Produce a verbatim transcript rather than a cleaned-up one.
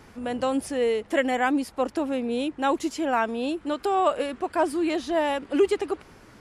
będący trenerami sportowymi, nauczycielami, no to pokazuje, że ludzie tego